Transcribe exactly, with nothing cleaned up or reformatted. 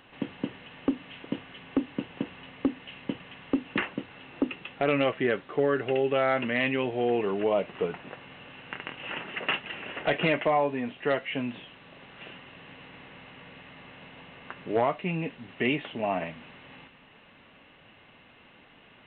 I don't know if you have cord hold on, manual hold, or what, but I can't follow the instructions. Walking baseline.